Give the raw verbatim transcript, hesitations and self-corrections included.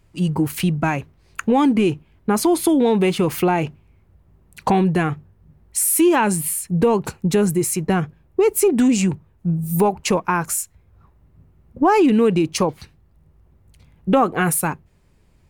e go fit buy. One day, na so so one virtual fly come down. See as dog just dey sit down. Wetin do you? Vulture ask. Why you no dey chop? Dog answer,